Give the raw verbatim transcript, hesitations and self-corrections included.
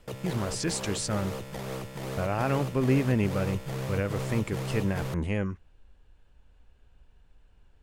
He's my sister's son. But I don't believe anybody would ever think of kidnapping him.